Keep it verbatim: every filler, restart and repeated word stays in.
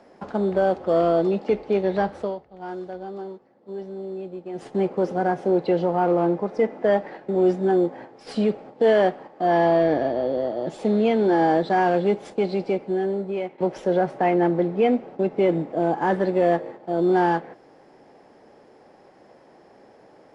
Ақындық, мектептегі жақсы оқығандығының өзінің не деген сыни көзқарасы өте жоғарылығын көрсетті. Өзінің сүйікті ісімен жетістікке жететінін де бұл кісі жастайынан білген. Өте әзіргі мына